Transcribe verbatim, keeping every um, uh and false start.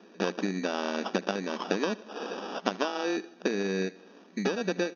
באתי לשנתיים האחרת, אבל לא לדבר